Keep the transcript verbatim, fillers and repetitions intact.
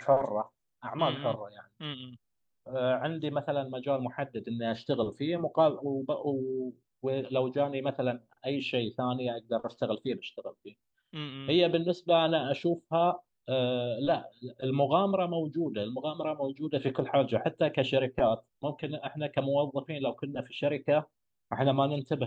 حرة، أعمال م- حرة يعني. م- آه عندي مثلا مجال محدد إني أشتغل فيه مقابل، ولو جاني مثلا أي شيء ثاني أقدر أشتغل فيه بشتغل فيه. م- هي بالنسبة أنا أشوفها آه لا، المغامرة موجودة، المغامرة موجودة في كل حاجة. حتى كشركات ممكن إحنا كموظفين لو كنا في شركة إحنا ما ننتبه